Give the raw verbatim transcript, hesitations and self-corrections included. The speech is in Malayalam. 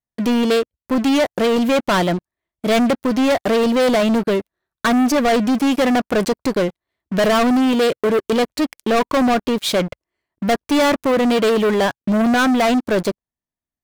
നദിയിലെ പുതിയ റെയിൽവേ പാലം, രണ്ട് പുതിയ റെയിൽവേ ലൈനുകൾ, അഞ്ച് വൈദ്യുതീകരണ പ്രൊജക്ടുകൾ, ബറൗനിയിലെ ഒരു ഇലക്ട്രിക് ലോക്കോമോട്ടീവ് ഷെഡ്, ബക്തിയാർപൂരിനിടയിലുള്ള മൂന്നാം ലൈൻ പ്രൊജക്ട്